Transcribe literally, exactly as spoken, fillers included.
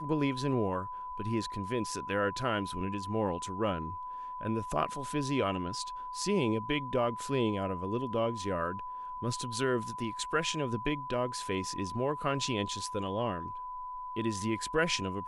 believes in war, but he is convinced that there are times when it is moral to run. And the thoughtful physiognomist, seeing a big dog fleeing out of a little dog's yard, must observe that the expression of the big dog's face is more conscientious than alarmed. It is the expression of a